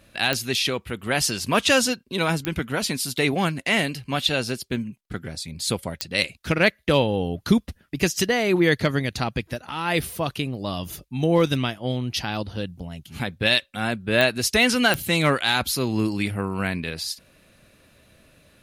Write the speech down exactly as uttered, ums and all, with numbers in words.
as the show progresses, much as it, you know, has been progressing since day one, and much as it's been progressing so far today. Correcto, Coop. Because today we are covering a topic that I fucking love more than my own childhood blanking. I bet, I bet. The stains on that thing are absolutely horrendous.